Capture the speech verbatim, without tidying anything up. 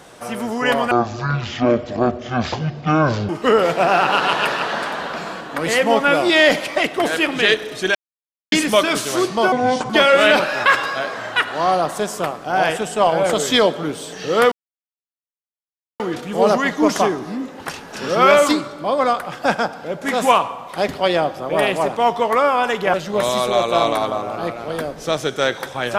Si vous voulez mon avis, et mon avis est confirmé. Il se fout de mon gueule. Voilà, c'est ça. Ouais. Ce soir, on s'assied en plus. Euh, oui, et puis voilà, vous jouez couché. Euh, assis. Bon, voilà. Et puis ça, quoi? Incroyable, ça. Voilà, voilà. C'est pas encore l'heure, hein, les gars. Je joue assis oh sur la table. Incroyable. Ça, c'est incroyable.